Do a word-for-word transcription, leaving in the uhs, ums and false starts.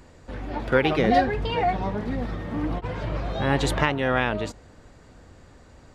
Pretty good. Over here. Uh, just pan you around. Just